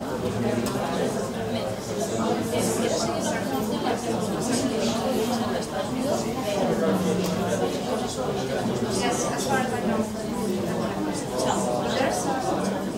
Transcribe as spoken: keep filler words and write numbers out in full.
Yes, as far as I know.